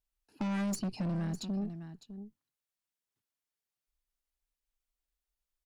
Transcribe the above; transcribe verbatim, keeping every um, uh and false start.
far as you can imagine.